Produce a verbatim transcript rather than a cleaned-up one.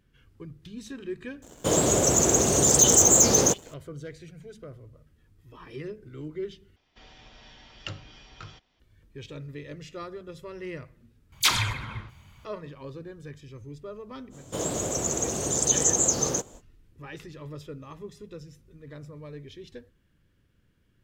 Und diese Lücke ist auch vom Sächsischen Fußballverband. Weil, logisch, hier stand ein W M-Stadion, das war leer. Auch nicht außerdem Sächsischer Fußballverband. Weiß nicht auch, was für ein Nachwuchs tut, das ist eine ganz normale Geschichte.